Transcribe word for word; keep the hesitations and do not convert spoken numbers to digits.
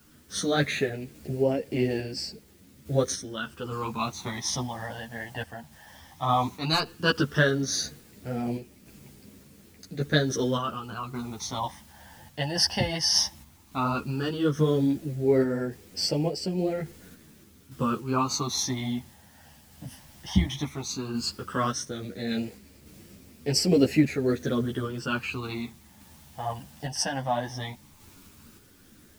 Selection. What is, what's left? Are the robots very similar? Are they very different? Um, and that, that depends, um, depends a lot on the algorithm itself. In this case, uh, many of them were somewhat similar, but we also see huge differences across them, and, and some of the future work that I'll be doing is actually um, incentivizing